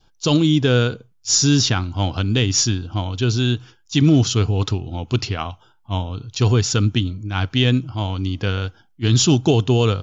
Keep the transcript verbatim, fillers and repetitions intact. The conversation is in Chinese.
中医的思想哦很类似哦，就是金木水火土哦不调哦就会生病，哪边哦你的元素过多了